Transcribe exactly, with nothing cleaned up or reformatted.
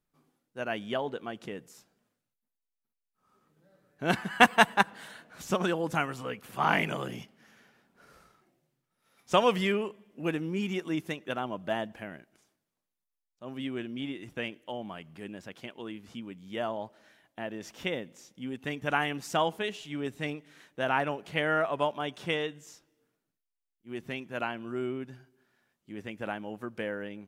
that I yelled at my kids. Some of the old timers are like, finally. Some of you would immediately think that I'm a bad parent. Some of you would immediately think, oh my goodness, I can't believe he would yell at his kids. You would think that I am selfish. You would think that I don't care about my kids. You would think that I'm rude. You would think that I'm overbearing.